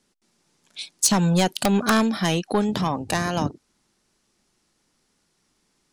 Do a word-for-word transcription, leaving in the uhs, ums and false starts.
尋日咁啱喺觀塘嘉樂